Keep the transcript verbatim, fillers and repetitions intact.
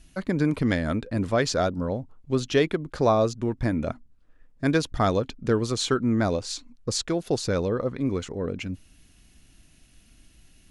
Second-in-command and vice-admiral was Jacob Claes d'Orpenda, and as pilot there was a certain Melis, a skillful sailor of English origin.